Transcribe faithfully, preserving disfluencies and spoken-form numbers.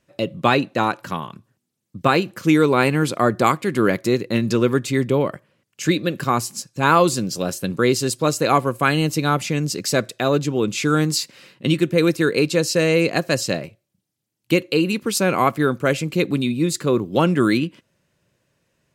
at Byte dot com. Byte clear liners are doctor-directed and delivered to your door. Treatment costs thousands less than braces, plus they offer financing options, accept eligible insurance, and you could pay with your H S A, F S A. Get eighty percent off your impression kit when you use code WONDERY